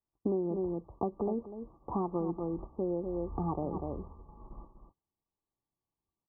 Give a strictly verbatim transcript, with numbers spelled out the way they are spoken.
neb, eglwys, cafwyd, sef, arw.